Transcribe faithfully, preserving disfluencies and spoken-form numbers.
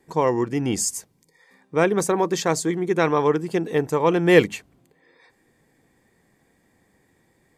کاربردی نیست. ولی مثلا ماده شصت و یک میگه در مواردی که انتقال ملک